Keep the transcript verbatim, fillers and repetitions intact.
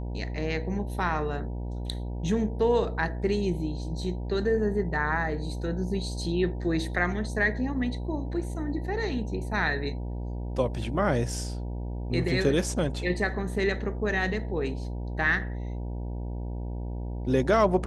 é, como fala, juntou atrizes de todas as idades, todos os tipos, pra mostrar que realmente corpos são diferentes, sabe? Top demais. Muito eu, interessante. Eu te aconselho a procurar depois, tá? Legal, vou